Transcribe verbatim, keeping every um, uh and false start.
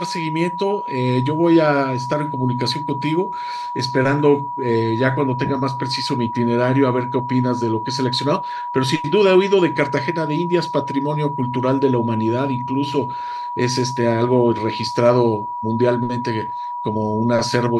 seguimiento, eh, yo voy a estar en comunicación contigo, esperando eh, ya cuando tenga más preciso mi itinerario, a ver qué opinas de lo que he seleccionado, pero sin duda he oído de Cartagena de Indias, patrimonio cultural de la humanidad, incluso es este, algo registrado mundialmente como un acervo